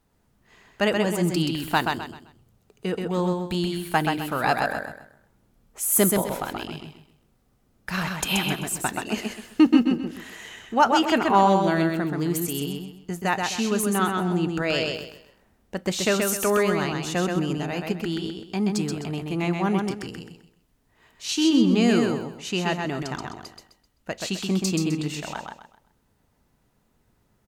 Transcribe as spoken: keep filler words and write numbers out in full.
But it was indeed funny. It will be funny forever. Simple funny. God damn, it was funny. What we can all learn from Lucy is that she was not only brave, but the show's storyline showed me that I could be and do anything I wanted to be. She knew she had no talent, but she continued to show up.